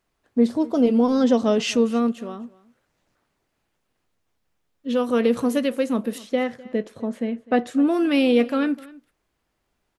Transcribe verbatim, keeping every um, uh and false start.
Mais je trouve qu'on est moins, genre, euh, chauvin, tu vois. Genre, euh, les Français, des fois, ils sont un peu fiers d'être français. Pas tout le monde, mais il y a quand même